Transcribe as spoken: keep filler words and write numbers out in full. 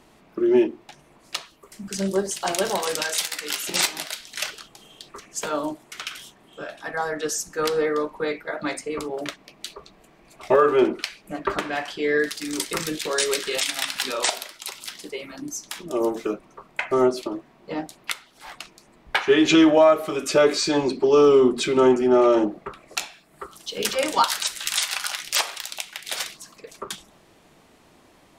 What do you mean? Because I live, I live all the way by the casino. So, but I'd rather just go there real quick, grab my table. Hardman. Then come back here, do inventory with you, and then I can go to Damon's. Oh, okay. Oh, that's fine. Yeah. J J Watt for the Texans, blue, two ninety-nine. J J Watt. That's good.